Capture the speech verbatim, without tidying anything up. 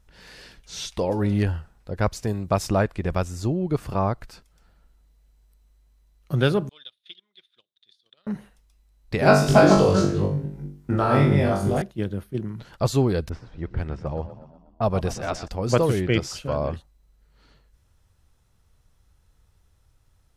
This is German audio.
Story. Da gab es den Buzz Lightyear, der war so gefragt. Und deshalb, obwohl der Film gefloppt ist, oder? Der erste Teil oder? Nein, erst Lightyear, der Film. Ach so, ja, das ist hier keine Sau. Aber das erste Toy Story, das war...